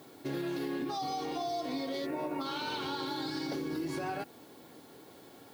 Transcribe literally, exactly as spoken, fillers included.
Non moriremo mai.